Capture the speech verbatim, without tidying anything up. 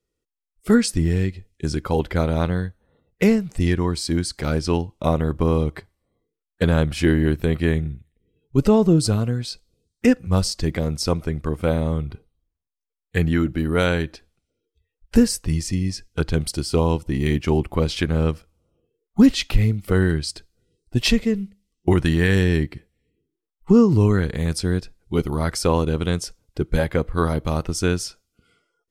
First the Egg is a Caldecott Honor and Theodore Seuss Geisel Honor book. And I'm sure you're thinking, with all those honors, it must take on something profound. And you would be right. This thesis attempts to solve the age-old question of, which came first, the chicken or the egg? Will Laura answer it with rock-solid evidence to back up her hypothesis?